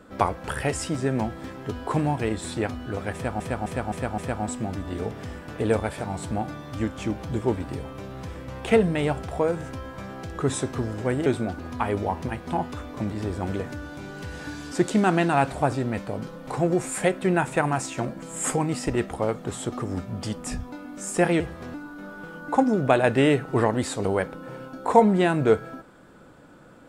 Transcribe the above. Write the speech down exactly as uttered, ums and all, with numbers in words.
On parle précisément de comment réussir le référencement vidéo et le référencement YouTube de vos vidéos. Quelle meilleure preuve que ce que vous voyez, I walk my talk, comme disent les Anglais. Ce qui m'amène à la troisième méthode. Quand vous faites une affirmation, fournissez des preuves de ce que vous dites. Sérieux. Quand vous vous baladez aujourd'hui sur le web, combien de